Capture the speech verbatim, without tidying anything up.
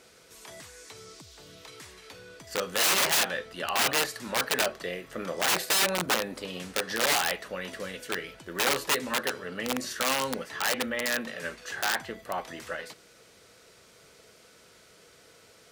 So there you have it, the August market update from the Lifestyle and Ben team for July twenty twenty-three. The real estate market remains strong with high demand and attractive property prices.